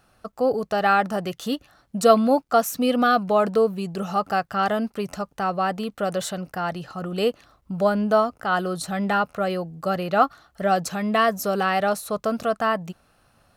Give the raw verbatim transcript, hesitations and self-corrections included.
को उत्तरार्धदेखि जम्मू कश्मीरमा बढ्दो विद्रोहका कारण पृथकतावादी प्रदर्शनकारीहरूले बन्द, कालो झन्डा प्रयोग गरेर र झन्डा जलाएर स्वतन्त्रता दिवस